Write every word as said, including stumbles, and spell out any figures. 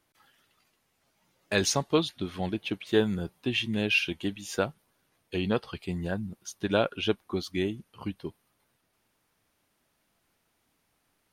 Elle s'impose devant l'Éthiopienne Tejhinesh Gebisa et une autre Kényane, Stella Jepkosgei Ruto.